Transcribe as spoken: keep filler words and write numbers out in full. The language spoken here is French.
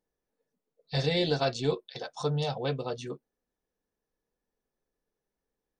Réel Radio est la première web radio.